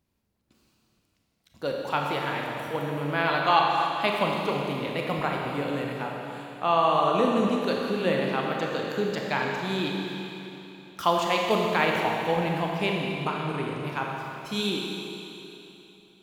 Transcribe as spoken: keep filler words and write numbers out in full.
เกิดความเสียหายกับคนจำนวนมากแล้วก็ให้คนที่โจมตีเนี่ยได้กำไรไปเยอะเลยนะครับเอ่อเรื่องนึงที่เกิดขึ้นเลยนะครับมันจะเกิดขึ้นจากการที่เขาใช้กลไกของ Governance Token บางเหรียญนะครับที่